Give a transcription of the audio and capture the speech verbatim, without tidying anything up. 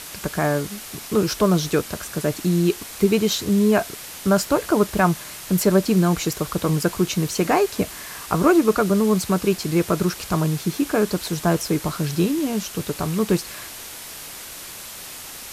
такая, ну и что нас ждет, так сказать. И ты видишь не настолько вот прям консервативное общество, в котором закручены все гайки, а вроде бы как бы, ну вон, смотрите, две подружки там, они хихикают, обсуждают свои похождения, что-то там, ну то есть